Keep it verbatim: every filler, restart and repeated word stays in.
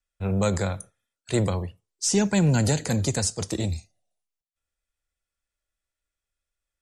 lembaga ribawi. Siapa yang mengajarkan kita seperti ini?